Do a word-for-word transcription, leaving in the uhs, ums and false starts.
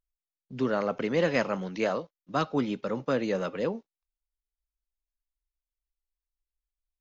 Durant la Primera Guerra Mundial va acollir per un període breu